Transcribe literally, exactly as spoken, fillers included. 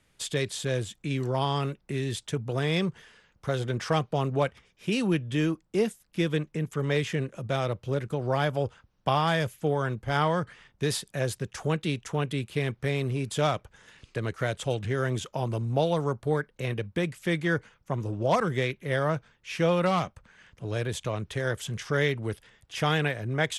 States says Iran is to blame. President Trump on what he would do if given information about a political rival by a foreign power. This as the twenty twenty campaign heats up. Democrats hold hearings on the Mueller report, and a big figure from the Watergate era showed up. The latest on tariffs and trade with China and Mexico.